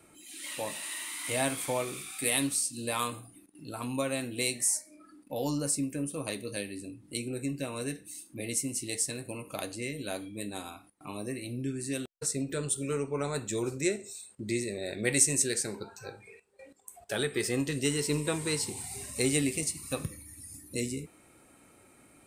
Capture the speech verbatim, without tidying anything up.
hair fall, cramps, lumbar and legs, all the symptoms of hypothyroidism. এইগুলো কিন্তু আমাদের medicine সিলেকশানে কোনো কাজে লাগবে না। আমাদের ইন্ডিভিজুয়াল সিমটমসগুলোর উপর আমার জোর দিয়ে মেডিসিন সিলেকশন করতে হবে। তাহলে পেশেন্টের যে যে সিমটম পেয়েছি এই যে লিখেছি সব, এই যে